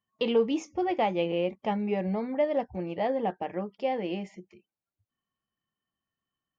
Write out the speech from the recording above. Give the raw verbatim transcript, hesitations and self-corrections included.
El obispo de Gallagher cambió el nombre de la comunidad de la parroquia de St.